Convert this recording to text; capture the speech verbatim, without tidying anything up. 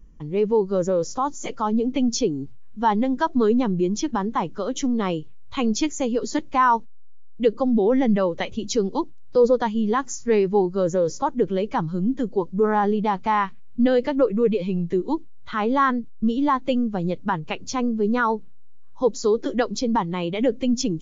Revoger Sport sẽ có những tinh chỉnh và nâng cấp mới nhằm biến chiếc bán tải cỡ trung này thành chiếc xe hiệu suất cao. Được công bố lần đầu tại thị trường Úc, Toyota Hilux Revoger Sport được lấy cảm hứng từ cuộc đua Rally Dakar, nơi các đội đua địa hình từ Úc, Thái Lan, Mỹ Latin và Nhật Bản cạnh tranh với nhau. Hộp số tự động trên bản này đã được tinh chỉnh